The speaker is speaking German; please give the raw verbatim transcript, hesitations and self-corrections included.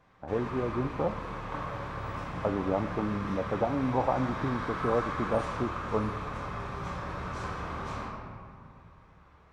Hellseher sind wir. Also wir haben schon in der vergangenen Woche angekündigt, dass wir heute zu Gast sind und